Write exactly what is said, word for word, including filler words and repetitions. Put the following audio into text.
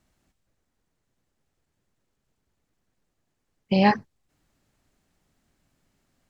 Thế à?